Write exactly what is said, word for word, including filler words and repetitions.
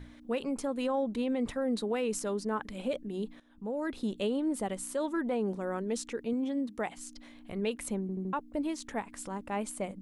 Wait until the old demon turns away so's not to hit me. Mord, he aims at a silver dangler on Mister Injun's breast, and makes him up in his tracks like I said.